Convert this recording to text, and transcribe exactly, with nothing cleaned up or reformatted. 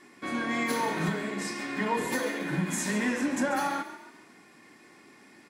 Your grace, your fragrance isn't dark.